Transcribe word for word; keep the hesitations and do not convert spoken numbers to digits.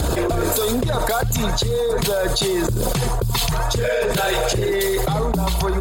Toingia kati, cheza cheza cheza, I care, I love for you.